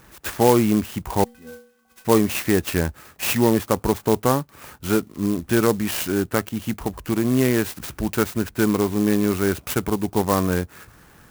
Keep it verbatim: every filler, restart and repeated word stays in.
w twoim hip-hopie, w twoim świecie siłą jest ta prostota, że ty robisz taki hip-hop, który nie jest współczesny w tym rozumieniu, że jest przeprodukowany,